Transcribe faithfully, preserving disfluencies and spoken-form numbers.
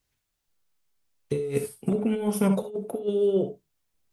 で、僕もその高校